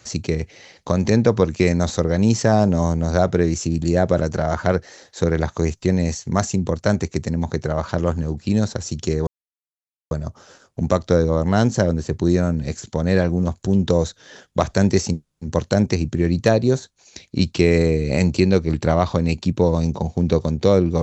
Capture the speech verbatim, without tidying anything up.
Así que contento porque nos organiza, nos, nos da previsibilidad para trabajar sobre las cuestiones más importantes que tenemos que trabajar los neuquinos. Así que, bueno, un pacto de gobernanza donde se pudieron exponer algunos puntos bastante importantes y prioritarios, y que entiendo que el trabajo en equipo en conjunto con todo el gobierno